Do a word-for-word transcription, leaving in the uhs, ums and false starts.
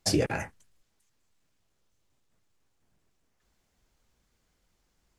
起来。